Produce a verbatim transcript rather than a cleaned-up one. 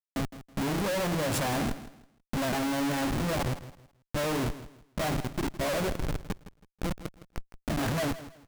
Đến giữa năm giờ sáng là ngày nào cũng là tôi toàn có được